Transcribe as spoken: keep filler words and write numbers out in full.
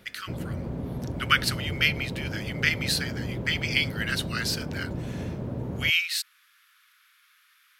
I come from. Nobody can say, well, you made me do that. You made me say that. You made me angry, and that's why I said that. We